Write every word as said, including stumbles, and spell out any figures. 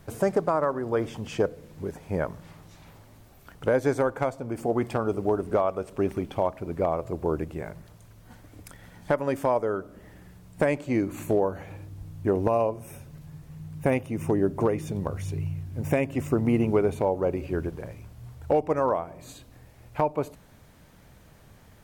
Think about our relationship with Him. But as is our custom, before we turn to the Word of God, let's briefly talk to the God of the Word again. Heavenly Father, thank you for your love. Thank you for your grace and mercy. And thank you for meeting with us already here today. Open our eyes. Help us